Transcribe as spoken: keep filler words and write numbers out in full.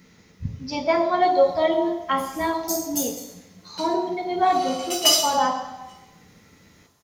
جدا حال دخترمون اصلا خوب نیست. خانم اینو ببر دکتر بخوابد.